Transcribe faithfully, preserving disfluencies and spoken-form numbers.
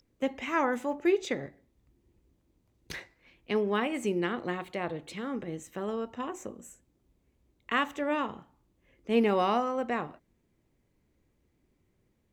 the powerful preacher. And why is he not laughed out of town by his fellow apostles? After all, they know all about